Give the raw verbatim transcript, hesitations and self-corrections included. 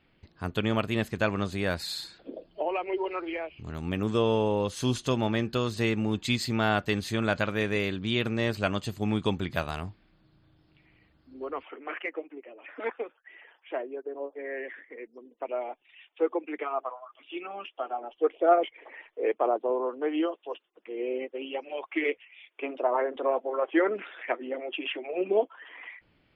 Antonio Martínez, ¿qué tal? Buenos días. Hola, muy buenos días. Bueno, menudo susto, momentos de muchísima tensión la tarde del viernes. La noche fue muy complicada, ¿no? Bueno, fue más que complicada. O sea, yo tengo que... Eh, para fue complicada para los vecinos, para las fuerzas, eh, para todos los medios, pues porque veíamos que, que entraba dentro de la población, había muchísimo humo.